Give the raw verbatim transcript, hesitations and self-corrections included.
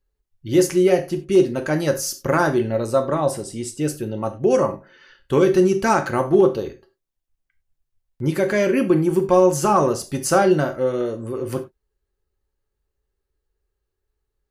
Если я теперь, наконец, правильно разобрался с естественным отбором, то это не так работает. Никакая рыба не выползала специально э, в, в